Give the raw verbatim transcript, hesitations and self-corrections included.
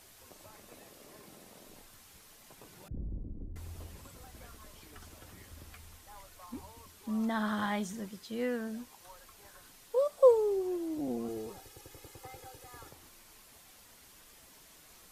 Nice, look at you. Woohoo!